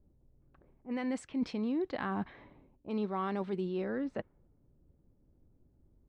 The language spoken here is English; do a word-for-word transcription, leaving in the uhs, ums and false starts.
And then this continued uh, in Iran over the years.